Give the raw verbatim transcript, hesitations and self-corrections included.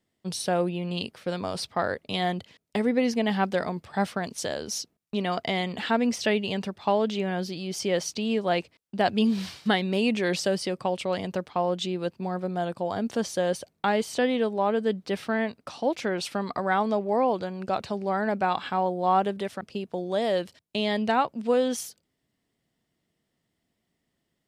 and so unique for the most part. And everybody's going to have their own preferences, you know, and having studied anthropology when I was at U C S D, like that being my major, sociocultural anthropology with more of a medical emphasis, I studied a lot of the different cultures from around the world and got to learn about how a lot of different people live. And that was